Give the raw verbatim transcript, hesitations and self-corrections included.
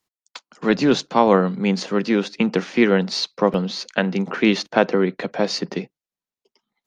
Reduced power means reduced interference problems and increased battery capacity.